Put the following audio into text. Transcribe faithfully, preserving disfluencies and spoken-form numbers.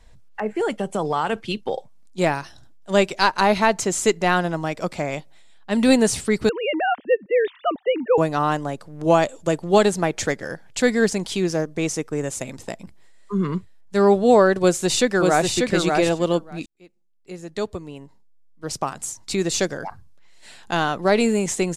I feel like that's a lot of people. Yeah. Like I, I had to sit down and I'm like, okay, I'm doing this frequently enough that there's something going on. Like what, like what is my trigger? Triggers and cues are basically the same thing. Mm-hmm. The reward was the sugar was rush the sugar because you rush, get a little, you, it is a dopamine response to the sugar. Yeah. Uh, writing these things